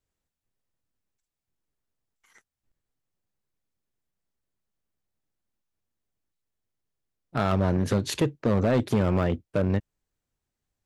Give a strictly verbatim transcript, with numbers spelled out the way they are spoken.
ああ、まあね、そのチケットの代金はまあ一旦ね、